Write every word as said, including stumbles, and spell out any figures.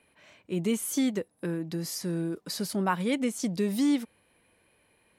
et décident euh, de se, se sont mariés, décident de vivre